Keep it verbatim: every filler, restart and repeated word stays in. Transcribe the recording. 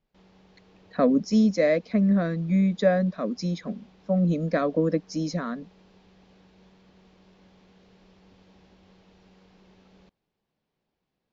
投資者傾向於將投資從風險較高的資產